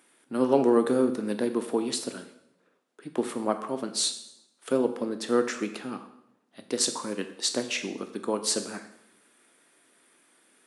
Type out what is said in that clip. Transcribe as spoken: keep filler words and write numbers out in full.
No longer ago than the day before yesterday, people from my province fell upon the territory Ka and desecrated the statue of the god Sabak.